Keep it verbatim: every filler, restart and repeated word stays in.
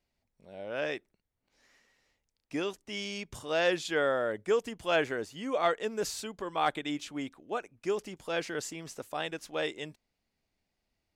All right. Guilty pleasure. Guilty pleasures. You are in the supermarket each week. What guilty pleasure seems to find its way into